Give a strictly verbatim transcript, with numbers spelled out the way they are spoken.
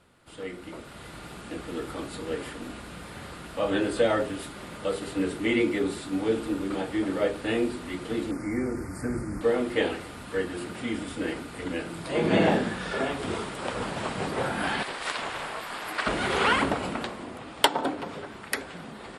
safety and for their consolation. Father, in this hour, just bless us in this meeting, give us some wisdom we might do the right things, be pleasing to you and to the citizens of Brown County. Pray this in Jesus' name. Amen. Amen. Thank you.